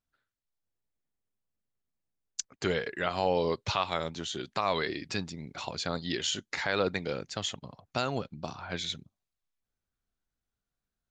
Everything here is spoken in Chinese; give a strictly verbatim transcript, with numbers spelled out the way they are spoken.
对，然后他好像就是大为震惊，好像也是开了那个叫什么斑纹吧，还是什么？